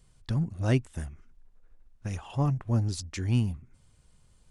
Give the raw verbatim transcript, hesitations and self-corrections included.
Don't like them. They haunt one's dreams.